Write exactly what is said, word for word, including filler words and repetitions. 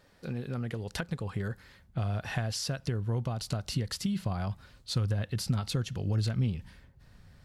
and I'm going to get a little technical here, uh, has set their robots.txt file so that it's not searchable. What does that mean?